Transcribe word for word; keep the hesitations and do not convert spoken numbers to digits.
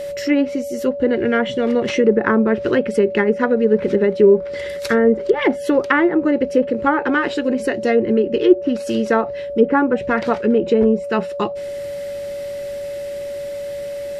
Tracy's is Open International. I'm not sure about Amber's, but like I said, guys, have a wee look at the video. And yeah, so I am going to be taking part. I'm actually going to sit down and make the A T Cs up, make Amber's pack up, and make Jenny's stuff up.